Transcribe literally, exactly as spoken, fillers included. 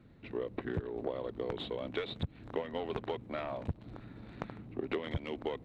We're up here a while ago, so I'm just going over the book now. We're doing a new book